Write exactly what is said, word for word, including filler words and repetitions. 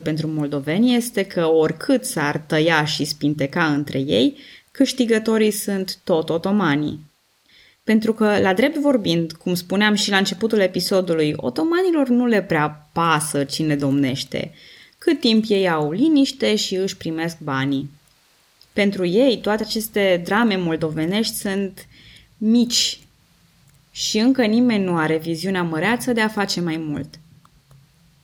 pentru moldoveni este că oricât s-ar tăia și spinteca între ei, câștigătorii sunt tot otomanii. Pentru că, la drept vorbind, cum spuneam și la începutul episodului, otomanilor nu le prea pasă cine domnește, cât timp ei au liniște și își primesc banii. Pentru ei, toate aceste drame moldovenești sunt mici și încă nimeni nu are viziunea măreață de a face mai mult.